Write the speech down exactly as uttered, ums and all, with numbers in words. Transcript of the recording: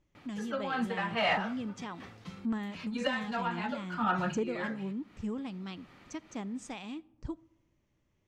Nói như vậy là quá nghiêm trọng. Mà đúng ra phải nói là chế độ ăn uống thiếu lành mạnh chắc chắn sẽ thúc